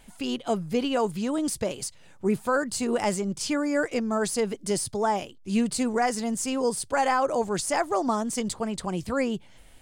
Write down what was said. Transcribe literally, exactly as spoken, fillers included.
feet of video viewing space, referred to as interior immersive display. The U two residency will spread out over several months in twenty twenty-three,